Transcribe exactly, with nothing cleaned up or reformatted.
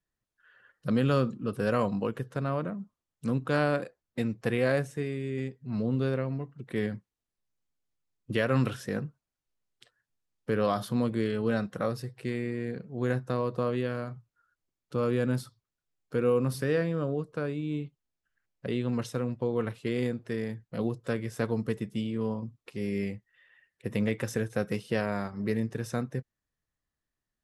También los, los de Dragon Ball que están ahora. Nunca entré a ese mundo de Dragon Ball porque llegaron recién. Pero asumo que hubiera entrado si es que hubiera estado todavía, todavía en eso. Pero no sé, a mí me gusta ahí, ahí conversar un poco con la gente. Me gusta que sea competitivo, que, que tengáis que hacer estrategias bien interesantes.